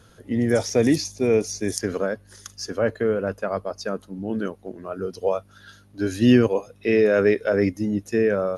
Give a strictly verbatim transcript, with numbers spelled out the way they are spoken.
universaliste, c'est, c'est vrai. C'est vrai que la Terre appartient à tout le monde et qu'on a le droit de vivre et avec, avec dignité euh,